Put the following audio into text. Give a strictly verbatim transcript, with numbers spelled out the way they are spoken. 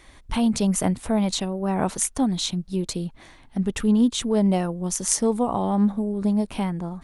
Paintings and furniture were of astonishing beauty, and between each window was a silver arm holding a candle.